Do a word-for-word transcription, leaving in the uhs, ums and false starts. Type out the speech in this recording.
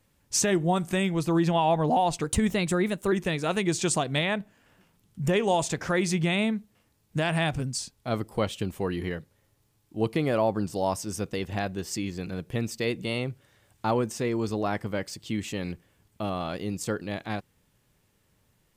say one thing was the reason why Auburn lost, or two things, or even three things. I think it's just like, man, they lost a crazy game. That happens. I have a question for you here. Looking at Auburn's losses that they've had this season, in the Penn State game, I would say it was a lack of execution uh, in certain. A-